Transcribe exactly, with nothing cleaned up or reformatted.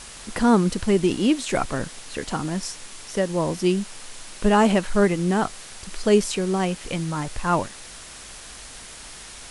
"Come to play the eavesdropper, Sir Thomas," said Wolsey, "but I have heard enough to place your life in my power."